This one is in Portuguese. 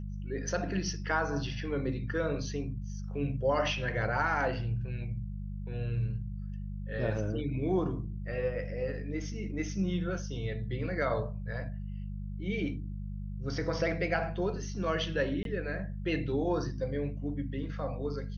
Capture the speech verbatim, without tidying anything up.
Sabe aqueles casas de filme americano sem, com um Porsche na garagem, com, com é, uhum. sem muro? É, é nesse, nesse nível, assim, é bem legal, né? E você consegue pegar todo esse norte da ilha, né? P doze, também um clube bem famoso aqui